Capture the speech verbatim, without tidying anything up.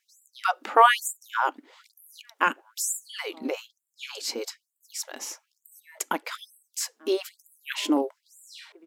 But prior to that, I absolutely hated Christmas. I can't even rational